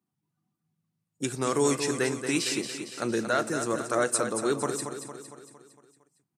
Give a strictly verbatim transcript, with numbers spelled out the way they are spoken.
Ігноруючи день тиші, кандидати звертаються до виборців